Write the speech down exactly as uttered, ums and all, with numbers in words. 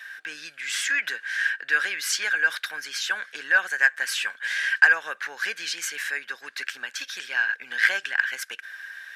pays du Sud de réussir leur transition et leurs adaptations. Alors, pour rédiger ces feuilles de route climatiques, il y a une règle à respecter.